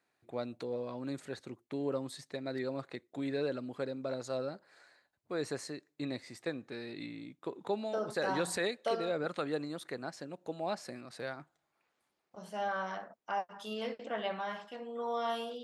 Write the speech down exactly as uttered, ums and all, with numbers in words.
En cuanto a una infraestructura, un sistema, digamos, que cuide de la mujer embarazada, pues es eh, inexistente. Y co- cómo, o sea, yo Total, sé que debe to- haber todavía niños que nacen, ¿no? ¿Cómo hacen? O sea, o sea, aquí el problema es que no hay